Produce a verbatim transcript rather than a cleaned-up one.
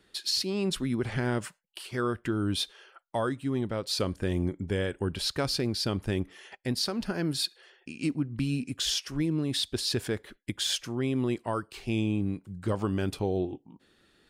scenes where you would have characters arguing about something that, or discussing something, and sometimes it would be extremely specific, extremely arcane governmental